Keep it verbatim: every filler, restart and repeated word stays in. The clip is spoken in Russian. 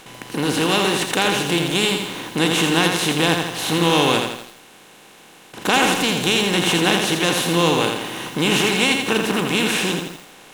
называлось «Каждый день начинать себя снова». Каждый день начинать себя снова, не жалеть протрубивших